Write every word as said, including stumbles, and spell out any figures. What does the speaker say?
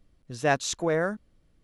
Is that square?